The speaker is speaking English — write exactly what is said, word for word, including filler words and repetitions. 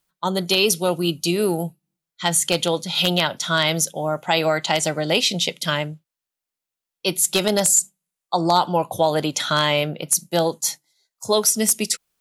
on the days where we do have scheduled hangout times or prioritize our relationship time, it's given us a lot more quality time. It's built closeness between